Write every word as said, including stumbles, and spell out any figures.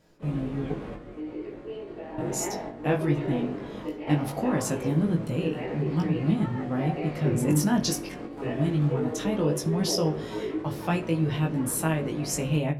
Just everything. And of course, at the end of the day, you want to win, right? Because it's not just because you want to win and you want a title, it's more so a fight that you have inside that you say, hey, I